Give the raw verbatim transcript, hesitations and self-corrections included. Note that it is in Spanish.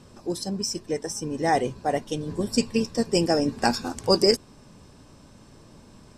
Usan bicicletas similares para que ningún ciclista tenga ventaja o des